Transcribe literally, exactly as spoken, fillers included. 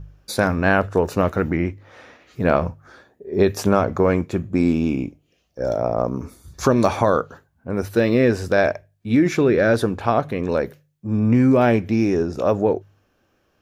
sound natural. It's not going to be, you know, it's not going to be um, from the heart. And the thing is that usually as I'm talking, like new ideas of what